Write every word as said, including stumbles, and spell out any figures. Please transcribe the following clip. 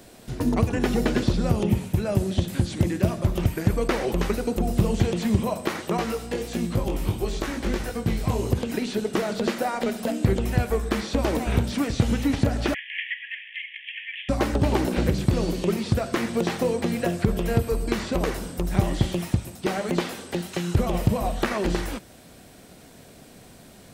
I'm gonna give it the slow flows, speed it up, the hip I go, but Liverpool flows are too hot, now look they're too cold, what's stupid never be old, leash in the price of style, but that could never be sold, switch and produce that ch- unfold, explode, release that deeper story that could never be sold, house, garage, car park, close.